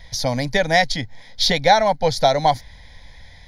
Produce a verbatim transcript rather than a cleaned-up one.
Na internet, chegaram a postar uma